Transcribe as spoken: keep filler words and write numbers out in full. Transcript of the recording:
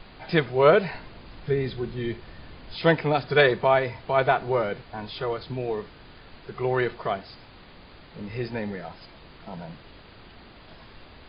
active word. Please would you strengthen us today by, by that word and show us more of the glory of Christ. In his name we ask. Amen.